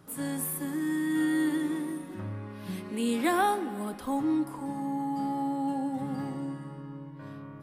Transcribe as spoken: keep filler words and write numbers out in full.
自私，你让我痛苦。